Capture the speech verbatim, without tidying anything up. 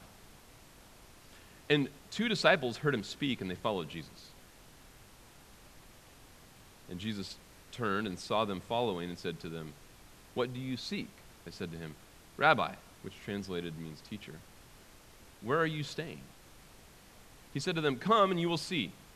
And two disciples heard him speak, and they followed Jesus. And Jesus turned and saw them following and said to them, "What do you seek?" They said to him, "Rabbi," which translated means teacher, "where are you staying?" He said to them, "Come and you will see."